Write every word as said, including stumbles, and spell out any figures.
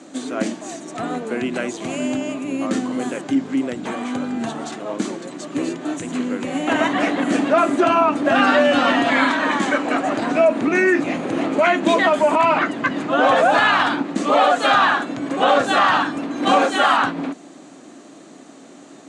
sites, very nice view. I recommend that every Nigerian should at least once in a while come to this place. Thank you very much. Doctor! No, please! Why go for her? Bosa! Bosa! Bosa! Bosa!